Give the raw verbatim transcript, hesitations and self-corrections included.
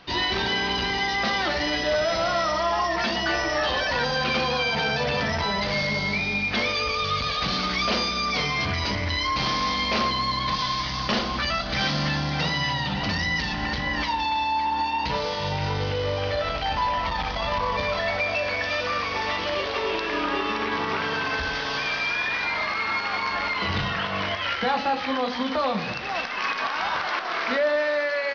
Pe asta ați cunoscut-o?